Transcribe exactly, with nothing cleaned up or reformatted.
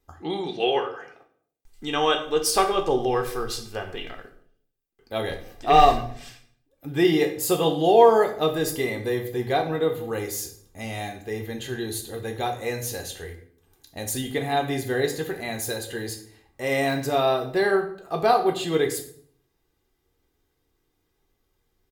Ooh, lore. You know what? Let's talk about the lore first, then the art. Okay. Um, the so the lore of this game, they've they've gotten rid of race and they've introduced, or they've got ancestry, and so you can have these various different ancestries, and uh, they're about what you would expect.